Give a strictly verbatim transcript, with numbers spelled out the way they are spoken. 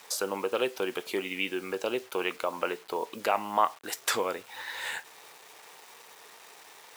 e non beta lettori, perché io li divido in beta lettori e gamma, letto gamma lettori.